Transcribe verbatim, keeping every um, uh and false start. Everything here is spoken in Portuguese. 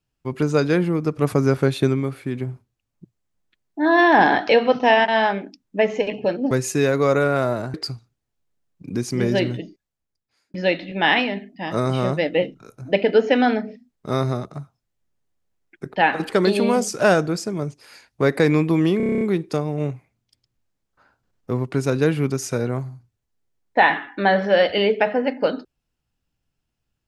Vou precisar de ajuda pra fazer a festinha do meu filho. Ah, eu vou estar. Vai ser Vai quando? ser agora oito desse mês, né? Dezoito, dezoito de maio? Tá, deixa eu Aham, ver. Vai- Daqui a duas semanas. aham. Tá. Praticamente E. umas, é, duas semanas. Vai cair no domingo, então eu vou precisar de ajuda, sério. Tá, mas eh, ele vai fazer quanto?